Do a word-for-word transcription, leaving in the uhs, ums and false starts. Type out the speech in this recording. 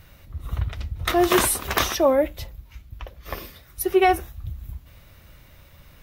So it's just short. So if you guys